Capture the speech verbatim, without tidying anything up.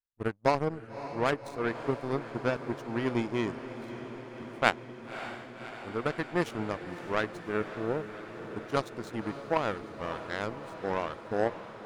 but at bottom, rights are equivalent to that which really is, fact. And the recognition of these rights, therefore, the justice he requires of our hands or our thought,